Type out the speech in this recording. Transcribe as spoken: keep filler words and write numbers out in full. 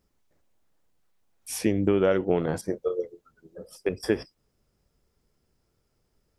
Sin duda alguna, sin duda alguna. Sí, sí.